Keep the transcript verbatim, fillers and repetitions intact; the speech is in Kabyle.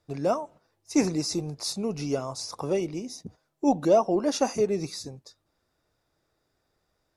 Nella tidlisin n tesnujya s teqbaylit ugaɣ ulac aḥiri deg-sent.